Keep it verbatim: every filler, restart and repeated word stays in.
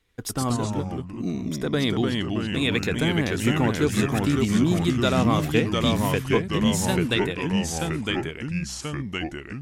Cette enveloppe-là. Mmh, c'était bien beau. Mais avec le temps, ce compte-là vous a coûté des milliers de dollars en frais, et il ne fait pas une scène d'intérêt.